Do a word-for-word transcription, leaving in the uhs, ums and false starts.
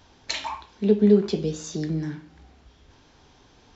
люблю тебя сильно